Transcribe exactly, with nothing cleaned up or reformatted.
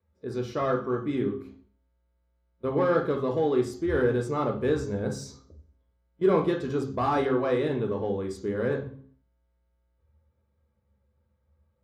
is a sharp rebuke. The work of the Holy Spirit is not a business. You don't get to just buy your way into the Holy Spirit.